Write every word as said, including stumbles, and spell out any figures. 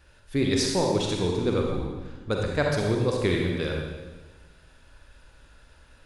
Phineas Fogg wished to go to Liverpool, but the captain would not carry him there.